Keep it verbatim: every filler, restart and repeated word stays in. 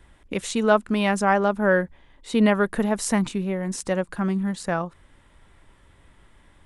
If she loved me as I love her, she never could have sent you here instead of coming herself.